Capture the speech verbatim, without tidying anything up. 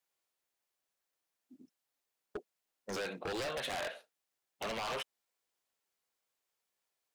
زد والله مش عارف، أنا ما أعرفش.